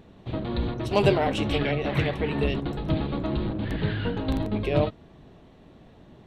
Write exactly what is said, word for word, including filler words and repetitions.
Some of them are actually think I, I think are pretty good. Here we go.